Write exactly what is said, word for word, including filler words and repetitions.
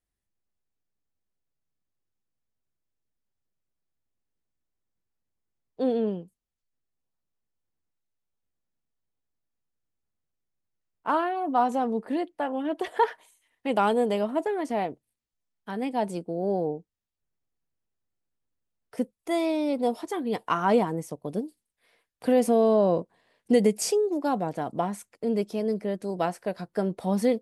응응. 아, 맞아. 뭐 그랬다고 하더라. 근데 나는 내가 화장을 잘 안 해가지고, 그때는 화장 그냥 아예 안 했었거든? 그래서, 근데 내 친구가 맞아. 마스크, 근데 걔는 그래도 마스크를 가끔 벗을